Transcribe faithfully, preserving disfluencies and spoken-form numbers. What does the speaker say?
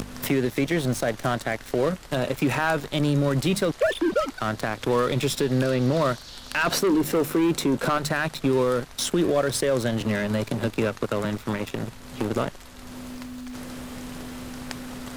A few of the features inside Contact four. Uh, if you have any more detailed questions about Contact or are interested in knowing more, absolutely feel free to contact your Sweetwater sales engineer and they can hook you up with all the information you would like.